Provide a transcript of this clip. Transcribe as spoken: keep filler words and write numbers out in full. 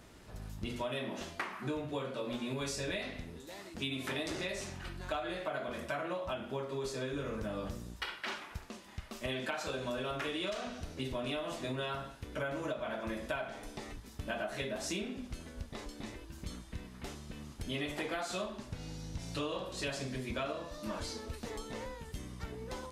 Disponemos de un puerto mini U S B y diferentes cables para conectarlo al puerto U S B del ordenador. En el caso del modelo anterior, disponíamos de una ranura para conectar la tarjeta SIM, y en este caso todo se ha simplificado más.